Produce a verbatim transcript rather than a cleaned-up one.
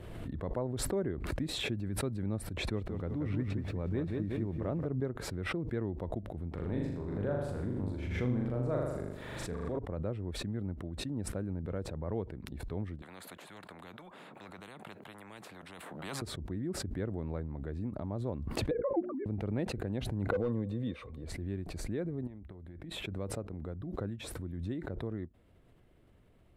и попал в историю. В тысяча девятьсот девяносто четвёртом году житель Филадельфии Фил Брандерберг совершил первую покупку в интернете благодаря абсолютно защищенной транзакции. С тех пор продажи во всемирной паутине стали набирать обороты. И в том же девяносто четвёртом году, благодаря предпринимателю Джеффу Безосу, появился первый онлайн-магазин Amazon. Теперь в интернете, конечно, никого не удивишь. Если верить исследованиям, то в две тысячи двадцатом году количество людей, которые